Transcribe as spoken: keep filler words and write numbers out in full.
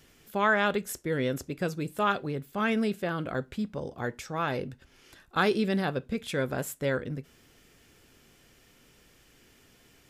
far out experience because we thought we had finally found our people, our tribe. I even have a picture of us there in the